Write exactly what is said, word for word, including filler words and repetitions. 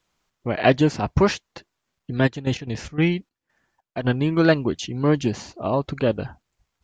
Where edges are pushed, imagination is freed, and a new language emerges altogether.